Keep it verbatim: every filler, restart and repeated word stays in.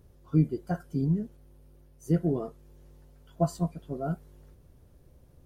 Rue des Tartines, zéro un, trois cent quatre-vingts